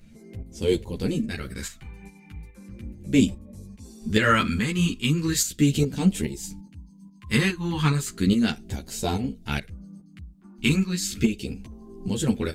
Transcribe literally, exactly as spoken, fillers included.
そういうことになるわけです。B. There are many English-speaking countries. 英語を話す国がたくさんある。English-speaking。もちろんこれ、